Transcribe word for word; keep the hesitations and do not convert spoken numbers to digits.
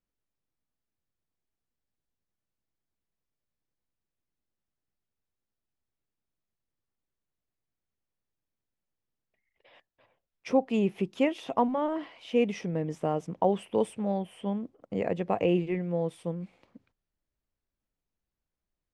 Çok iyi fikir ama şey düşünmemiz lazım. Ağustos mu olsun, ya acaba Eylül mü olsun?